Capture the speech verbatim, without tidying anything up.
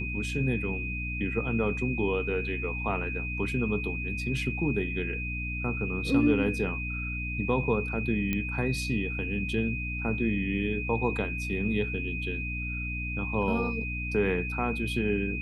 不是那种，比如说按照中国的这个话来讲，不是那么懂人情世故的一个人。他可能相对来讲，嗯、你包括他对于拍戏很认真，他对于包括感情也很认真，然后、哦、对他就是